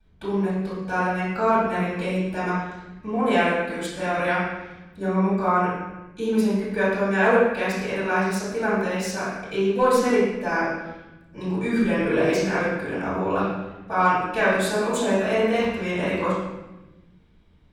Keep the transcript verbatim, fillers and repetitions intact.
tunnettu tällainen Gardnerin kehittämä moniälykkyysteuria, jonka mukaan ihmisen kykyä toimia älykkäästi erilaisissa tilanteissa ei voi selittää niin kuin yhden yleisen älykkyyden avulla, vaan käytössä on useita eri tehtäviin erikois-